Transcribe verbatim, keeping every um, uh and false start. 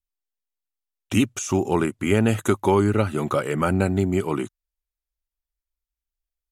Tipsu oli pienehkö koira, jonka emännän nimi oli